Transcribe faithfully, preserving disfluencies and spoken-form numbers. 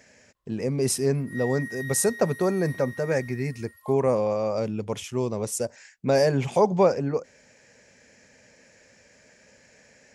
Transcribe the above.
الام اس ان لو انت بس انت بتقول لي انت متابع جديد للكوره آه، لبرشلونه بس. ما الحقبه